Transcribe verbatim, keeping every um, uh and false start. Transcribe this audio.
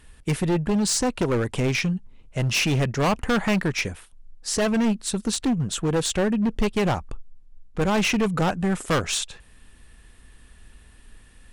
If it had been a secular occasion, and she had dropped her handkerchief, seven-eighths of the students would have started to pick it up. But I should have got there first.